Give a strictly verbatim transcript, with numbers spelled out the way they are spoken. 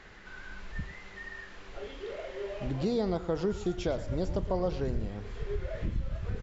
где я нахожусь сейчас местоположение